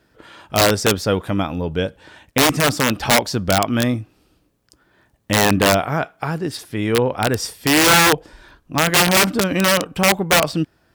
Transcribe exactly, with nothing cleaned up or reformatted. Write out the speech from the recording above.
Uh, this episode will come out in a little bit. Anytime someone talks about me, and uh, I, I just feel, I just feel like I have to, you know, talk about some.